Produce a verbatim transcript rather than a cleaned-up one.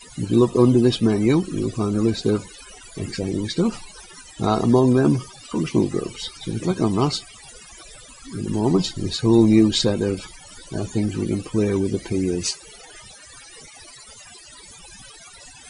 If you look under this menu, you'll find a list of exciting stuff. Uh, among them, functional groups. So if you click on that, in a moment, this whole new set of uh, things we can play with appears.